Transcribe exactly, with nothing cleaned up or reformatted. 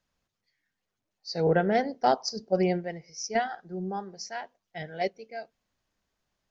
Segurament tots es podrien beneficiar d'un món basat en l'ètica.